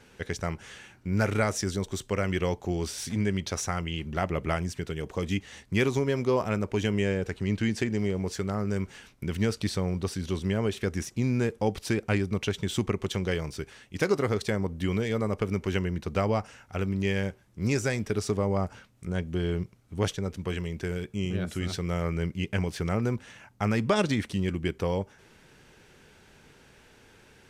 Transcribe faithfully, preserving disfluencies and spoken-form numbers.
jakaś tam narracja w związku z porami roku, z innymi czasami, bla, bla, bla, nic mnie to nie obchodzi. Nie rozumiem go, ale na poziomie takim intuicyjnym i emocjonalnym wnioski są dosyć zrozumiałe, świat jest inny, obcy, a jednocześnie super pociągający. I tego trochę chciałem od Duny i ona na pewnym poziomie mi to dała, ale mnie nie zainteresowała jakby właśnie na tym poziomie intu- intuicjonalnym i emocjonalnym, a najbardziej w kinie lubię to,